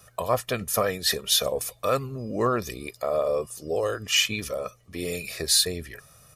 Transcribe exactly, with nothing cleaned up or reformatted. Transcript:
often finds himself unworthy of Lord Shiva being his savior.